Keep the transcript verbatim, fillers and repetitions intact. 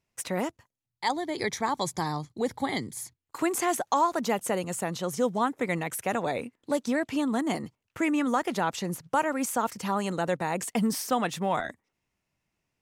Trip? Elevate your travel style with Quince. Quince has all the jet-setting essentials you'll want for your next getaway, like European linen, premium luggage options, buttery soft Italian leather bags, and so much more.